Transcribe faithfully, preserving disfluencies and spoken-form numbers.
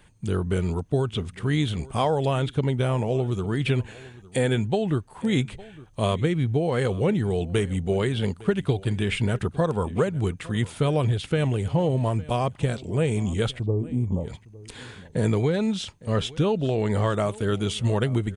There have been reports of trees and power lines coming down all over the region. And in Boulder Creek, a baby boy, a one-year-old baby boy, is in critical condition after part of a redwood tree fell on his family home on Bobcat Lane yesterday evening. And the winds are still blowing hard out there this morning. We've